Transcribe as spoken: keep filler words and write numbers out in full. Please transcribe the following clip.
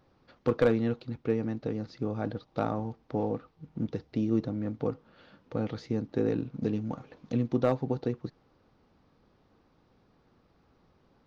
por carabineros quienes previamente habían sido alertados por un testigo y también por, por el residente del, del inmueble. El imputado fue puesto a disposición